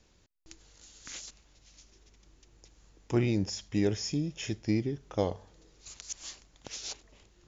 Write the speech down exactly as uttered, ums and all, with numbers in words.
принц персии четыре ка